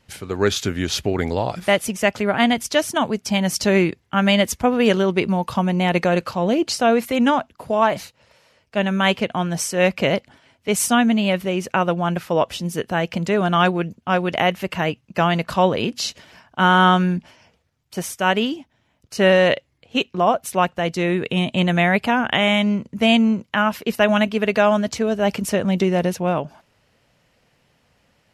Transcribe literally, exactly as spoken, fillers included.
for the rest of your sporting life. That's exactly right. And it's just not with tennis too. I mean, it's probably a little bit more common now to go to college. So if they're not quite going to make it on the circuit, there's so many of these other wonderful options that they can do. And I would I would advocate going to college um, to study, to hit lots like they do in, in America. And then uh, if they want to give it a go on the tour, they can certainly do that as well.